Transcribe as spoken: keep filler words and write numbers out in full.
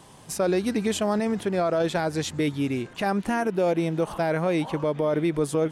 سالگی دیگه شما نمیتونی آرایش ازش بگیری. کمتر داریم دخترهایی که با باربی بزرگ